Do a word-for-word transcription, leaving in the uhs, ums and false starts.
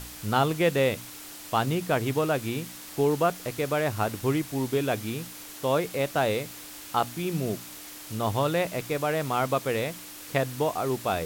নালগে দে পানী কাঢ়িব লাগি কৰবাত একেবাৰে হাত ভৰি পুৰবে লাগি তই এটায়ে আপি মোক নহলে একেবাৰে মাৰ বাপেৰে খেদব আৰু পাই